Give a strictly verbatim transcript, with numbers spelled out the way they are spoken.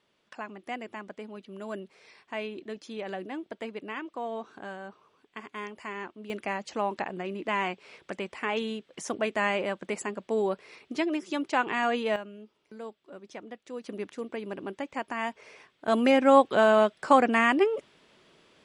ខ្លាំងមែនទែននៅតាមប្រទេសមួយចំនួនហើយដូចជាឥឡូវហ្នឹងប្រទេសវៀតណាមក៏អឺអះអាងថាមានការឆ្លងករណីនេះដែរប្រទេសថៃសូម្បីតែប្រទេសសិង្ហបុរីអញ្ចឹងនេះខ្ញុំចង់ឲ្យលោកវិជ្ជបណ្ឌិតជួយជម្រាបជូនប្រិយមិត្តបន្តិចថាតើមេរោគកូវីដ -19 ហ្នឹង